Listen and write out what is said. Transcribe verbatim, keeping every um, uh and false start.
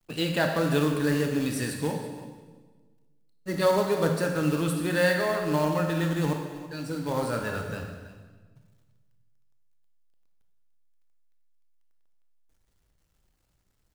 तो एक एप्पल जरूर खिलाइए अपनी मिसेज को। इससे क्या होगा कि बच्चा तंदुरुस्त भी रहेगा और नॉर्मल डिलीवरी होने के चांसेस बहुत ज़्यादा रहता है।